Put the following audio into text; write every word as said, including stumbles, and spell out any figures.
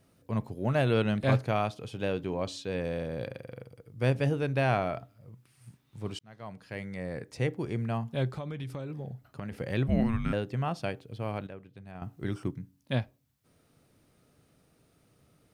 under corona lavede du en ja. podcast, og så lavede du også, øh, hvad, hvad hed den der, hvor du snakker omkring øh, tabuemner? Ja, Comedy for alvor. Comedy for alvor, mm. du lavede, det er meget sejt, og så har du lavet den her Ølklubben. Ja.